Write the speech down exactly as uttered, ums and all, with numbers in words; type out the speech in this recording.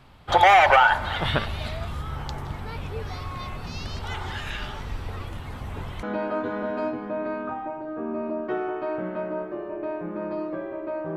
Tomorrow, Brian.